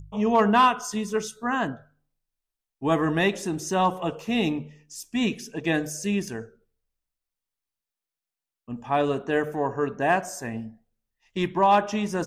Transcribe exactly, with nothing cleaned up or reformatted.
you are not Caesar's friend. Whoever makes himself a king speaks against Caesar." When Pilate therefore heard that saying, he brought Jesus